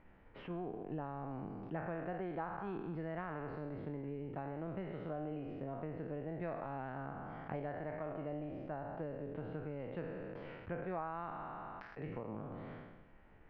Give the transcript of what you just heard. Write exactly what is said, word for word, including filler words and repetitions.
sulla la qualità dei dati in generale che sono disponibili in Italia. Non penso solo alle liste, ma penso per esempio a, ai dati raccolti dall'Istat, piuttosto che, cioè, proprio a riforma.